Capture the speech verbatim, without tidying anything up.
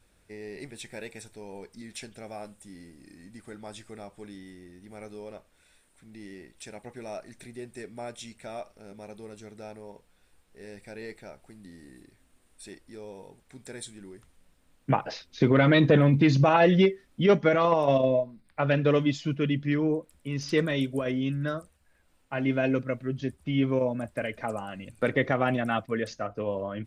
E invece Careca è stato il centravanti di quel magico Napoli di Maradona. Quindi c'era proprio la- il tridente magica, eh, Maradona, Giordano e Careca. Quindi sì, io punterei su di lui. Ma s- sicuramente non ti sbagli. Io però, avendolo vissuto di più, insieme a Higuain, a livello proprio oggettivo, metterei Cavani, perché Cavani a Napoli è stato